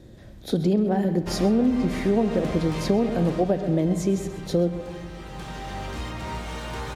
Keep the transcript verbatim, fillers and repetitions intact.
Zudem war er gezwungen, die Führung der Opposition an Robert Menzies zurückzunehmen.